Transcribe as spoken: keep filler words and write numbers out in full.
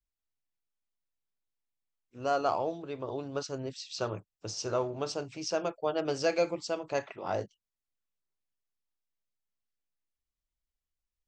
لا لا، عمري ما اقول مثلا نفسي في سمك، بس لو مثلا في سمك وانا مزاج اكل سمك هاكله عادي.